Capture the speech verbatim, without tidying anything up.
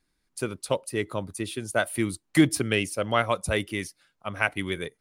to the top tier competitions. That feels good to me. So my hot take is I'm happy with it.